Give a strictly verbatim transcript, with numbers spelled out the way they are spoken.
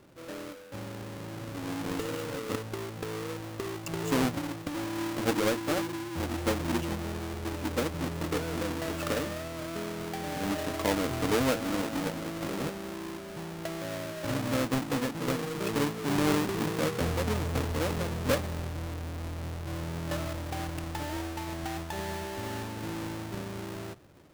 So, vergleichbar, habe ich beim Fischen die Balken dann so steil, wenn ich so kaum verloren, nur um den verloren. Und da denkt man, wenn man das stellt, dann ist das dann verloren, oder? Ja.